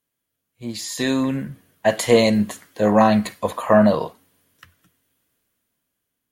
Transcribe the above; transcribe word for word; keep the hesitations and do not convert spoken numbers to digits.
He soon attained the rank of colonel.